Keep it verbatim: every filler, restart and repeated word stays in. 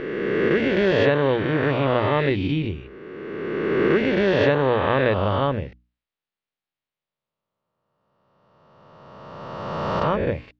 General Ibrahim Ahmed Eidi. General Ahmed Mohammed. Topic.